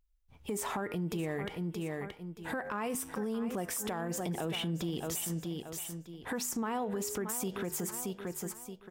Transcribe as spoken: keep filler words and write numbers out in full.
His heart endeared, endeared. Her eyes gleamed like stars in ocean deeps. Her smile whispered secrets as secrets as secrets.